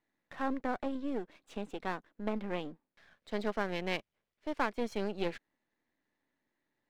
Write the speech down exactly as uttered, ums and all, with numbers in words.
com dot a u 前斜杠 mentoring。全球范围内非法进行野